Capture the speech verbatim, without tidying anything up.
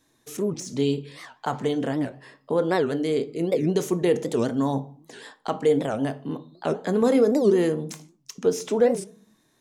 Fruits டே அப்படின்றாங்க. ஒரு நாள் வந்து இந்த இந்த ஃபுட்டு எடுத்துகிட்டு வரணும் அப்படின்றாங்க. அந்த மாதிரி வந்து ஒரு இப்போ ஸ்டூடெண்ட்ஸ்